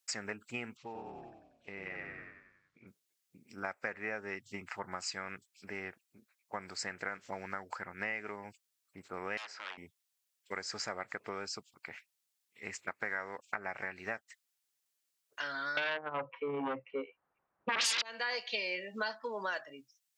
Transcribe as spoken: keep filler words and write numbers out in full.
del tiempo, eh, la pérdida de, de información de cuando se entran a un agujero negro y todo eso, y por eso se abarca todo eso, porque está pegado a la realidad. Ah, ok, ok. Anda de que es más como Matrix.